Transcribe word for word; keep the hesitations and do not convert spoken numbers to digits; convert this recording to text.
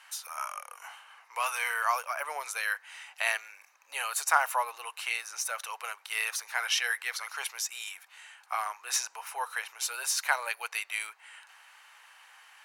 uh, mother, all, everyone's there, and you know, it's a time for all the little kids and stuff to open up gifts and kind of share gifts on Christmas Eve. Um, this is before Christmas, so this is kind of like what they do.